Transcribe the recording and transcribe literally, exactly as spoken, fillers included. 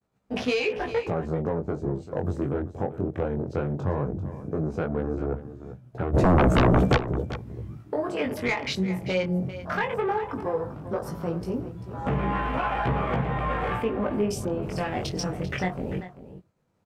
Thank you. Titus Andronicus is obviously very popular play in its own time, in the same way as a Tarantino film is popular. Audience reaction has been kind of remarkable. Lots of fainting. I think what Lucy has done actually is something clever.